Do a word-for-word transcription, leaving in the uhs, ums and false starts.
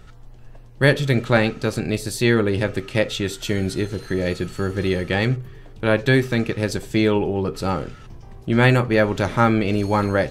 Ratchet and Clank doesn't necessarily have the catchiest tunes ever created for a video game, but I do think it has a feel all its own. You may not be able to hum any one Ratchet